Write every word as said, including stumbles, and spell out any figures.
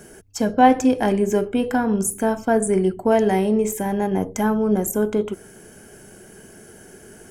Chapati alizopika Mustafa zilikuwa laini sana na tamu na sote tu